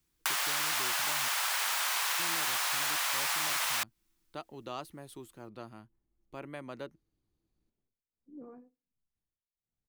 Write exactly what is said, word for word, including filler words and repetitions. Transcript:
ਕੁੱਤਿਆਂ ਨੂੰ ਦੇਖਦਾ ਹਾਂ ਕਿ ਮੈਂ ਰੱਖਣ ਵਿੱਚ ਅਸਮਰੱਥ ਹਾਂ ਤਾਂ ਉਦਾਸ ਮਹਿਸੂਸ ਕਰਦਾ ਹਾਂ, ਪਰ ਮੈਂ ਮਦਦ